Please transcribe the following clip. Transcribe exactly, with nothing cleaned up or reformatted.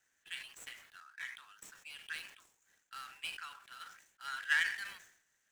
training center at all. So we are trying to uh, make out a, a random